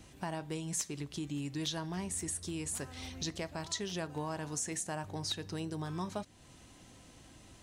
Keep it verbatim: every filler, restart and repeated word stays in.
Parabéns, filho querido, e jamais se esqueça de que a partir de agora você estará constituindo uma nova